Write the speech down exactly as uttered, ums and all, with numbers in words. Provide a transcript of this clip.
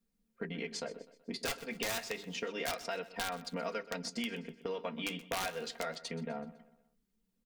pretty excited. We stopped at a gas station shortly outside of town so my other friend Steven could fill up on E eighty-five that his car is tuned on.